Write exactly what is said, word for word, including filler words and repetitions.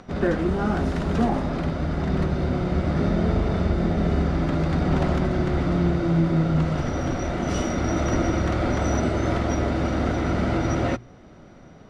thirty-nine left.